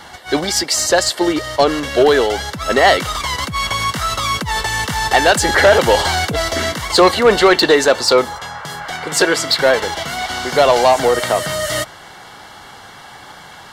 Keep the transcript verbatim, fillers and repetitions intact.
that we successfully unboiled an egg. And that's incredible. So if you enjoyed today's episode, consider subscribing. We've got a lot more to come.